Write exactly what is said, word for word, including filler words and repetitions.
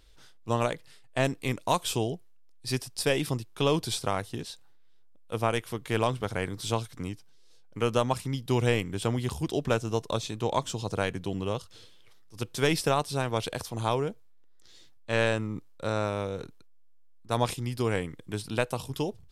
Belangrijk. En in Axel zitten twee van die klote straatjes waar ik voor een keer langs ben gereden. Toen zag ik het niet. En daar, daar mag je niet doorheen. Dus dan moet je goed opletten dat als je door Axel gaat rijden donderdag, dat er twee straten zijn waar ze echt van houden. En uh, daar mag je niet doorheen. Dus let daar goed op.